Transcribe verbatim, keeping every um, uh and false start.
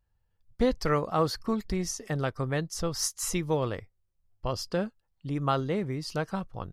Petro aŭskultis en la komenco scivole, poste li mallevis la kapon.